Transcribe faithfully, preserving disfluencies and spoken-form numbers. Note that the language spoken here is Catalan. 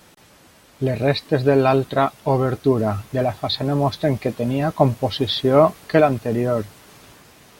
Les restes de l'altra obertura de la façana mostren que tenia composició que l'anterior.